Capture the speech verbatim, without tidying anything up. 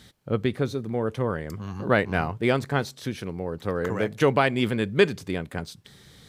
uh, because of the moratorium mm-hmm. right now, the unconstitutional moratorium. That Joe Biden even admitted to the unconstitutional.